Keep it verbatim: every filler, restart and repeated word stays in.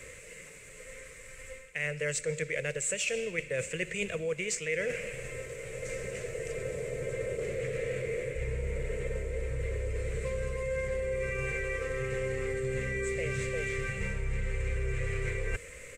And there's going to be another session with the Philippine awardees later.